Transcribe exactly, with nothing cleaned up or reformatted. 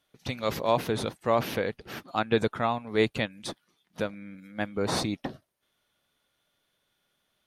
Accepting of office of profit under the Crown vacants the member's seat.